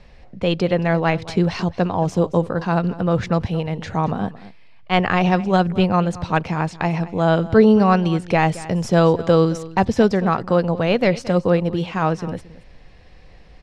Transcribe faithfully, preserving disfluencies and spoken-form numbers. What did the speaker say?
they did in their life to help them also overcome emotional pain and trauma. And I have loved being on this podcast. I have loved bringing on these guests. And so those episodes are not going away. They're still going to be housed in this